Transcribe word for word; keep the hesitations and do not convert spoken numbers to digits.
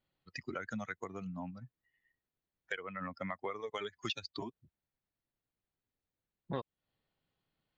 particular que no recuerdo el nombre, pero bueno, en lo que me acuerdo, ¿cuál escuchas tú?